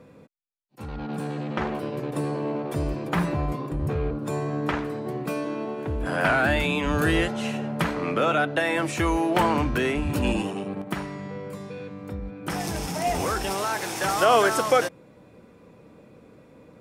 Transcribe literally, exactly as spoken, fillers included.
I ain't rich, but I damn sure wanna be. Working like a dog. No, it's a fuck.